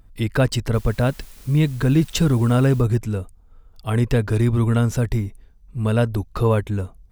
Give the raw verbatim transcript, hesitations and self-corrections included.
एका चित्रपटात मी एक गलिच्छ रुग्णालय बघितलं आणि त्या गरीब रुग्णांसाठी मला दुःख वाटलं.